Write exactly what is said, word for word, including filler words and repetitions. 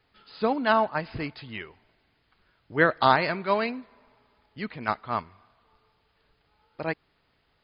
So now I say to you, where I am going, you cannot come. But I